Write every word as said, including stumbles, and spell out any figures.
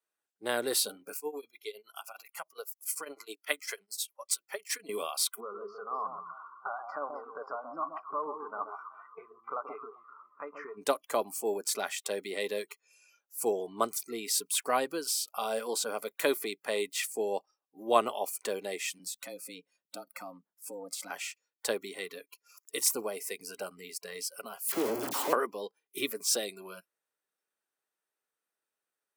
Now listen, before we begin, I've had a couple of friendly patrons. What's a patron, you ask? Well, listen on. Uh, tell me that I'm not bold enough in plugging patreon.com forward slash Toby Hadoke for monthly subscribers. I also have a Ko-fi page for one-off donations, ko-fi.com forward slash Toby Hadoke. It's the way things are done these days, and I feel horrible even saying the word.